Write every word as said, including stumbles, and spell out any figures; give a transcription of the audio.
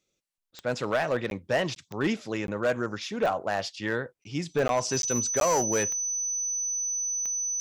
Spencer Rattler getting benched briefly in the Red River Shootout last year. He's been all systems go with